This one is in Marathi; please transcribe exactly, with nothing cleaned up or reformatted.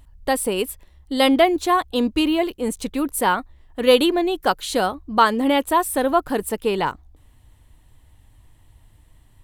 तसेच लंडनच्या इंपिरियल इन्स्टिट्यूटचा रेडिमनी कक्ष बांधण्याचा सर्व खर्च केला.